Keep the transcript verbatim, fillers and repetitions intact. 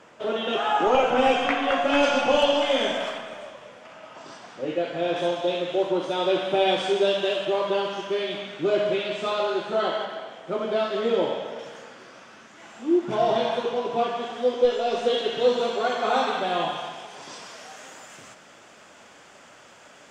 Right pass in your pass to Paul in. They got pass on Damon Borkowitz now. They pass through that net, drop down chicane, left hand side of the track. Coming down the hill. Ooh, Paul hangs up on the pipe just a little bit. Allows David to close up right behind him now.